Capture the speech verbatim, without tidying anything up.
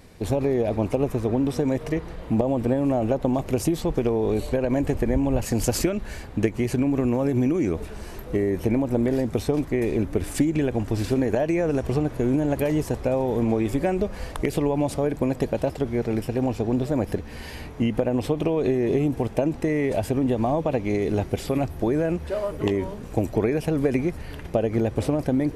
Empezar a contar este segundo semestre vamos a tener unos datos más precisos, pero claramente tenemos la sensación de que ese número no ha disminuido. Eh, tenemos también la impresión que el perfil y la composición etaria de las personas que viven en la calle se ha estado modificando. Eso lo vamos a ver con este catastro que realizaremos el segundo semestre. Y para nosotros eh, es importante hacer un llamado para que las personas puedan eh, concurrir a ese albergue, para que las personas también